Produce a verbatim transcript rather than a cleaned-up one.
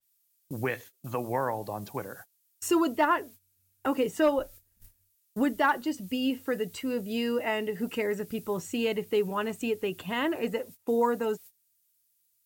with the world on Twitter. So would that, okay, so would that just be for the two of you, and who cares if people see it? If they want to see it, they can? Or is it for those